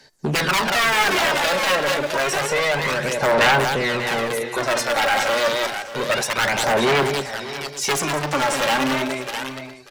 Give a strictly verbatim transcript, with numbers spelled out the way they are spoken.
De pronto, lo que puedes hacer en restaurantes, cosas para hacer, lugares para salir, si es un poquito más grande.